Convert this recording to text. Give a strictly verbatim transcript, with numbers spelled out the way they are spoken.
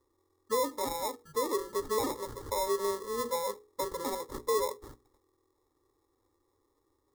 He says, do does not necessarily mean evil and demonic spirit.